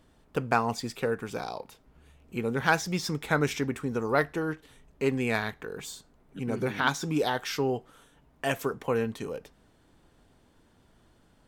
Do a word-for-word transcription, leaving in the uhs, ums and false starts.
to balance these characters out. You know, there has to be some chemistry between the director and the actors. You know, mm-hmm. there has to be actual effort put into it.